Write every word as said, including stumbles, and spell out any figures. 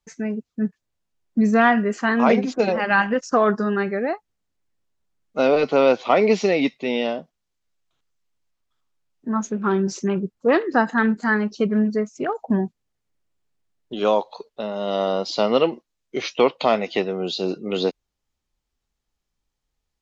Üniversitesine gittin. Güzeldi. Sen de gittin Hangisine? herhalde sorduğuna göre. Evet, evet. Hangisine gittin ya? Nasıl hangisine gittin? Zaten bir tane kedi müzesi yok mu? Yok. Ee, sanırım üç dört tane kedi müze, müze.